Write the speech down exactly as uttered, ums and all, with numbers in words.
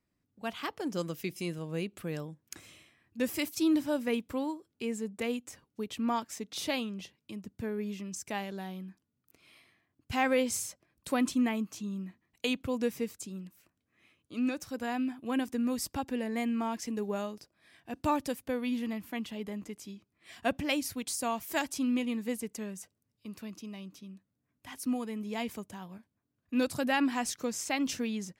What happened on the fifteenth of April? The fifteenth of April is a date which marks a change in the Parisian skyline. Paris, twenty nineteen, April the fifteenth. In Notre Dame, one of the most popular landmarks in the world, a part of Parisian and French identity, a place which saw thirteen million visitors in twenty nineteen. That's more than the Eiffel Tower. Notre Dame has crossed centuries